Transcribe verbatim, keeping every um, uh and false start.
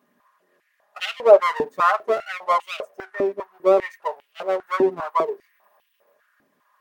همین نداره چند تا اندازه است که بین دیوارش کنیم، منم جای نوارش.